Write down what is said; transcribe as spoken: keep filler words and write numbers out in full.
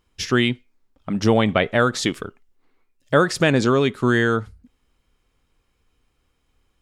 industry, I'm joined by Eric Seufert. Eric spent his early career